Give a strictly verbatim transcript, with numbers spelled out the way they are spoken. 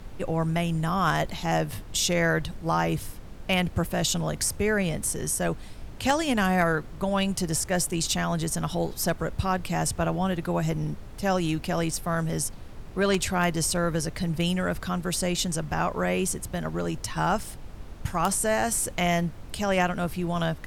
or may not have shared life and professional experiences. So Kelly and I are going to discuss these challenges in a whole separate podcast, but I wanted to go ahead and tell you Kelly's firm has really tried to serve as a convener of conversations about race. It's been a really tough process. And Kelly, I don't know if you want to